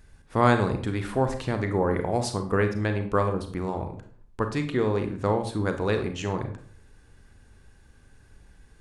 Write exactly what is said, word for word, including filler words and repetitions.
Finally, to the fourth category also a great many brothers belonged, particularly those who had lately joined.